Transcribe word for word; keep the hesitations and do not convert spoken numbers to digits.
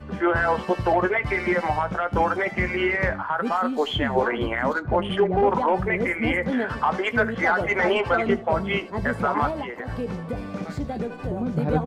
जो है उसको तोड़ने के लिए, मुहासरा तोड़ने के लिए हर बार कोशिशें हो रही हैं और इन कोशिशों को रोकने के लिए अभी तक सियासी नहीं बल्कि फौजी इक़दाम किए हैं।